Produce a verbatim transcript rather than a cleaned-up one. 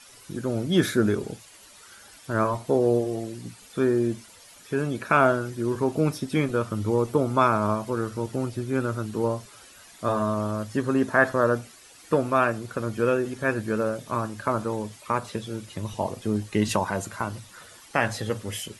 一种意识流。然后最其实你看比如说宫崎骏的很多动漫啊，或者说宫崎骏的很多呃吉卜力拍出来的动漫，你可能觉得一开始觉得啊，你看了之后它其实挺好的，就是给小孩子看的，但其实不是，